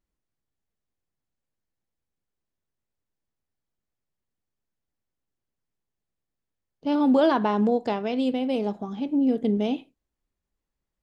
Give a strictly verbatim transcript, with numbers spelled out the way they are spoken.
Thế hôm bữa là bà mua cả vé đi vé về là khoảng hết nhiêu tiền vé?